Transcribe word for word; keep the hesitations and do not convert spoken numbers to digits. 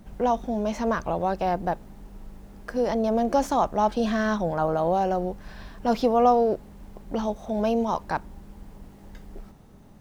เราคงไม่สมัครแล้วว่าแกแบบคืออันนี้มันก็สอบรอบที่ห้าของเราแล้วว่าเราเราคิดว่าเราเราคงไม่เหมาะกับ